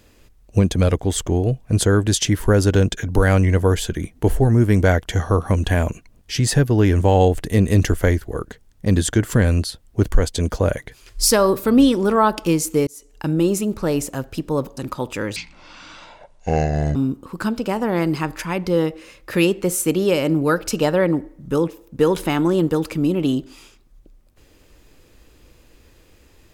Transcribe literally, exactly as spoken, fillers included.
went to medical school, and served as chief resident at Brown University before moving back to her hometown. She's heavily involved in interfaith work and is good friends with Preston Clegg. So for me, Little Rock is this amazing place of people of and cultures um, who come together and have tried to create this city and work together and build build family and build community.